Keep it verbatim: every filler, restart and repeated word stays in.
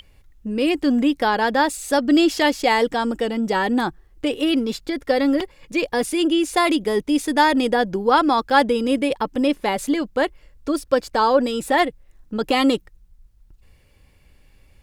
में तुं'दी कारा दा सभनें शा शैल कम्म करन जा 'रना आं ते एह् निश्चत करङ जे असें गी साढ़ी गलती सधारने दा दूआ मौका देने दे अपने फैसले उप्पर तुस पछताओ नेईं, सर! मैकेनिक